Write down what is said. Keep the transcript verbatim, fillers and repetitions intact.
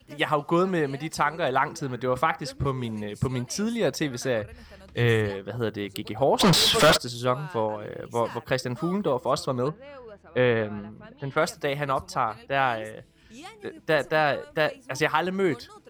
Jeg har jo gået med, med de tanker i lang tid, men det var faktisk på min, på min tidligere tv-serie, øh, hvad hedder det, G G Horsens første sæson, hvor, øh, hvor, hvor Christian Fuglendorf også var med. Øh, den første dag, han optager, der, øh, der, der, der, altså jeg har aldrig mødt